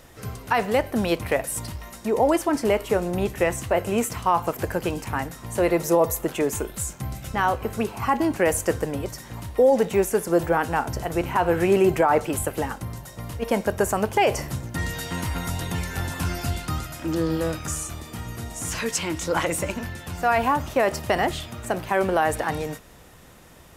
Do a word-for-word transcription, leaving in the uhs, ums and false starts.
I've let the meat rest. You always want to let your meat rest for at least half of the cooking time, so it absorbs the juices. Now, if we hadn't rested the meat, all the juices would run out and we'd have a really dry piece of lamb. We can put this on the plate. It looks so tantalizing. So I have here to finish some caramelized onion.